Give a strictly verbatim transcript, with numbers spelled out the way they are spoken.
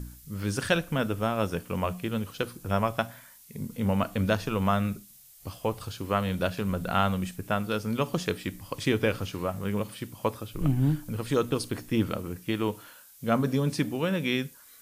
וזה חלק מהדבר הזה, כלומר, כאילו אני חושב, אתה אמרת, אם עמדה של אומן פחות חשובה מעמדה של מדען או משפטן, אז אני לא חושב שהיא, פח, שהיא יותר חשובה, אני גם לא חושב שהיא פחות חשובה, mm-hmm. אני חושב שהיא עוד פרספקטיבה, וכאילו, גם בדיון ציבורי נגיד,